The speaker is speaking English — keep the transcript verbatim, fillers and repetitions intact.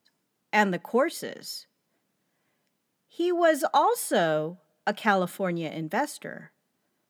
and the courses. He was also a California investor.